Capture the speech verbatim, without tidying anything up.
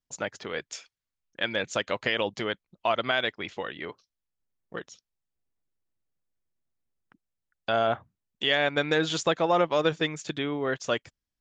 next to it. And then it's like, okay, it'll do it automatically for you. Where it's uh yeah, and then there's just like a lot of other things to do where it's like